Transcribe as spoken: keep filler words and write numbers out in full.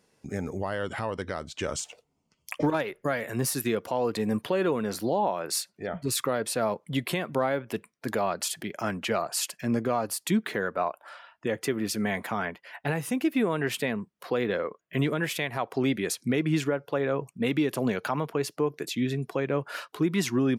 and why are how are the gods just? Right, right. And this is the apology. And then Plato in his Laws yeah. describes how you can't bribe the, the gods to be unjust. And the gods do care about the activities of mankind. And I think if you understand Plato and you understand how Polybius, maybe he's read Plato, maybe it's only a commonplace book that's using Plato, Polybius really